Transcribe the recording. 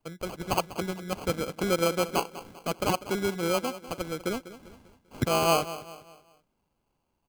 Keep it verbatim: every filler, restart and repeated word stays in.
انت بتلعب تتعلم نفس كل الرياضات، لا لا تلعب كل الرياضة حتى زي كده